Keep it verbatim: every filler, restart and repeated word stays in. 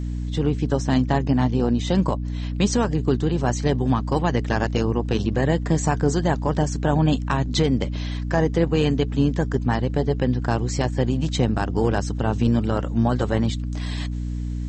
Serviciului fitosanitar Gennady Onișenko. Ministrul Agriculturii Vasile Bumacov a declarat Europei Libere că s-a căzut de acord asupra unei agende care trebuie îndeplinită cât mai repede pentru ca Rusia să ridice embargoul asupra vinurilor moldovenești.